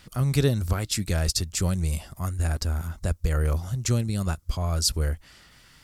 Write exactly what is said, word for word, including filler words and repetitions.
I'm going to invite you guys to join me on that uh, that burial and join me on that pause where